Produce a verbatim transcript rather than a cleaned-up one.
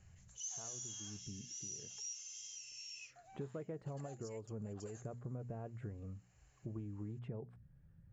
How do we beat fear? Just like I tell my girls when they wake up from a bad dream, we reach out